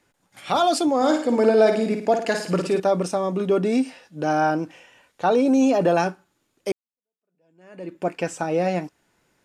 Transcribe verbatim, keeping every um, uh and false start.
Halo semua, kembali lagi di podcast Bercerita bersama Beli Dodi. Dan kali ini adalah episode perdana dari podcast saya yang